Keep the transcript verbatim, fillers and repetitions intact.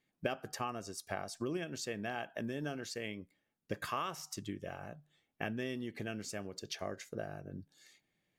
that baton as it's passed, really understanding that, and then understanding the cost to do that. And then you can understand what to charge for that. And